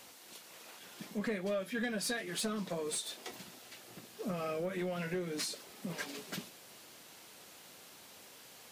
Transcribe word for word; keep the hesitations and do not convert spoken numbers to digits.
Okay, well, if you're going to set your sound post, uh, what you want to do is um,